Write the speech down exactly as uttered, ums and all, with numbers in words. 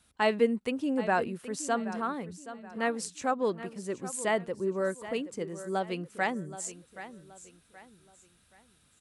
I've been thinking about you for some time, and I was troubled because it was said that we were acquainted as loving friends.